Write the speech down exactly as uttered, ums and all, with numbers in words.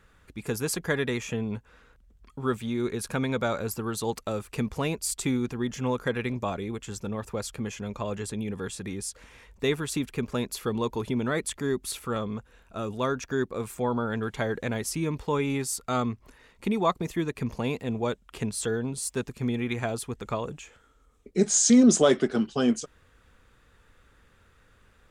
because this accreditation review is coming about as the result of complaints to the regional accrediting body, which is the Northwest Commission on Colleges and Universities. They've received complaints from local human rights groups, from a large group of former and retired N I C employees. Um, can you walk me through the complaint and what concerns that the community has with the college? It seems like the complaints